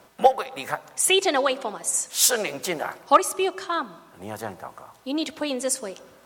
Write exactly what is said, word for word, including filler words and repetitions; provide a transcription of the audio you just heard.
魔鬼离开 Satan away from us. 圣灵进来 Holy Spirit come. 你要这样祷告 You need to pray in this way.